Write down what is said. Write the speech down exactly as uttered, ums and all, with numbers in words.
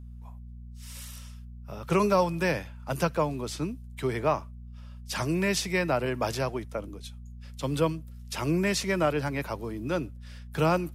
그런 가운데 안타까운 것은 교회가 장례식의 날을 맞이하고 있다는 거죠. 점점 장례식의 날을 향해 가고 있는 그러한